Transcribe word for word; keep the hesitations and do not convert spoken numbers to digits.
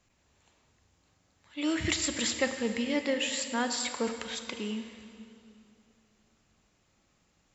Люберцы, проспект Победы, шестнадцать, корпус три.